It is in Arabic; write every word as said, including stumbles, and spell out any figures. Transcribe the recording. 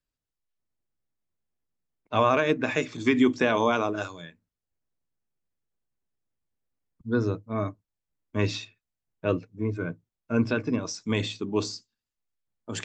او عراء الدحيح في الفيديو بتاعه وهو قاعد على القهوه يعني. بالظبط اه. ماشي. يلا اديني سؤال. انت سالتني اصلا. ماشي طب بص. مش